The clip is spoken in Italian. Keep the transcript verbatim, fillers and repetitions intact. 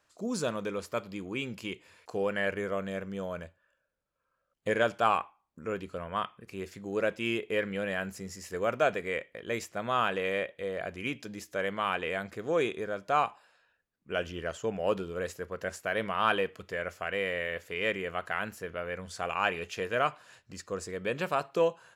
Scusano dello stato di Winky con Harry, Ron e Hermione. In realtà loro dicono, ma che figurati, Hermione anzi insiste, guardate che lei sta male, e ha diritto di stare male, e anche voi in realtà la giri a suo modo, dovreste poter stare male, poter fare ferie, vacanze, avere un salario, eccetera, discorsi che abbiamo già fatto,